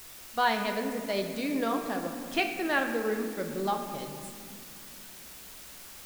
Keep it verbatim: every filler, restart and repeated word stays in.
By heavens, if they do not, I will kick them out of the room for blockheads.